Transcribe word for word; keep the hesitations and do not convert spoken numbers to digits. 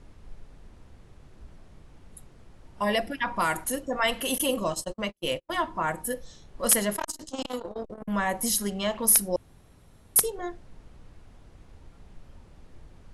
Olha, põe à parte também, e quem gosta, como é que é? Põe à parte, ou seja, faz aqui uma tigelinha com cebola em cima.